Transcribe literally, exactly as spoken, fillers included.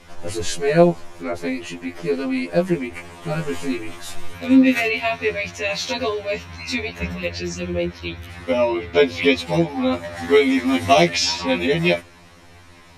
There's a smell, and I think it should be cleared away every week, not every three weeks. I wouldn't be very happy about a struggle with two weekly collections, never mind three. Well, if bins get full, we're going to leave them in bags in the area.